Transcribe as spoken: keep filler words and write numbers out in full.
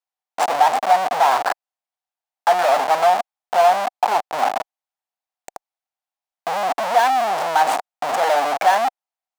Sebastian Bach, all'organo Tom Koopman. Jan Yilmaz Zelenka